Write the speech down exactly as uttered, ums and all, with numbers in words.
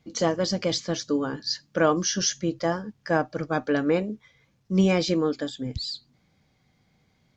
Realitzades aquestes dues, però hom sospita que, probablement, n'hi hagi moltes més.